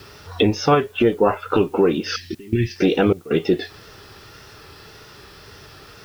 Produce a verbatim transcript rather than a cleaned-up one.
Inside geographical Greece, they mostly emigrated.